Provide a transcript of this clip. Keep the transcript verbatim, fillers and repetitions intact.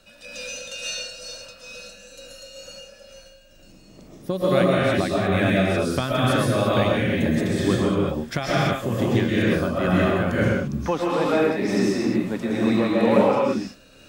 Thothright, like many others, found himself fighting against his will, trapped for forty years behind the Iron Curtain.